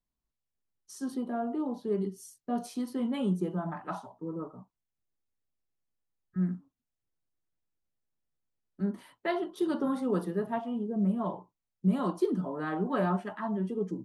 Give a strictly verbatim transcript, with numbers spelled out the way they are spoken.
四岁到六岁到七岁那一阶段买了好多乐高。嗯嗯，但是这个东西我觉得它是一个没有没有尽头的。如果要是按照这个主